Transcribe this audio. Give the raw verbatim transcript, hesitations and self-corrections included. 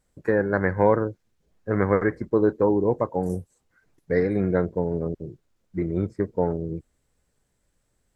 que la mejor, el mejor equipo de toda Europa con Bellingham, con Vinicius, con